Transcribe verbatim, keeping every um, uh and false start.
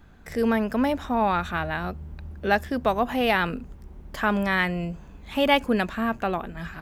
คือมันก็ไม่พออะค่ะแล้วแล้วคือปอก็พยายามทำงานให้ได้คุณภาพตลอดนะคะ